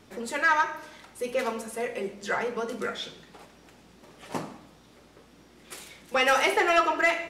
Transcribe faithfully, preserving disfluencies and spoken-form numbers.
funcionaba, así que vamos a hacer el Dry Body Brushing. Bueno, este no lo compré